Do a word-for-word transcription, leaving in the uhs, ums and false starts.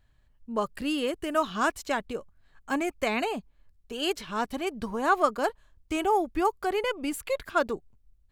બકરીએ તેનો હાથ ચાટ્યો અને તેણે તે જ હાથને ધોયા વગર તેનો ઉપયોગ કરીને બિસ્કીટ ખાધું.